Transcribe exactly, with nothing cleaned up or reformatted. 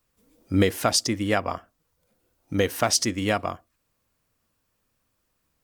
Me fastidiaba. Me fastidiaba.